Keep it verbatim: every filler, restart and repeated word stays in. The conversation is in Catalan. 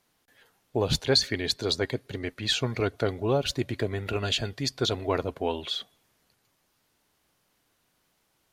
Les tres finestres d'aquest primer pis són rectangulars típicament renaixentistes amb guardapols.